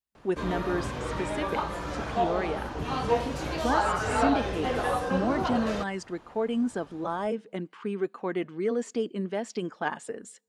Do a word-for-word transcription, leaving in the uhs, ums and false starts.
with numbers specific to Peoria, plus syndicate more generalized recordings of live and pre-recorded real estate investing classes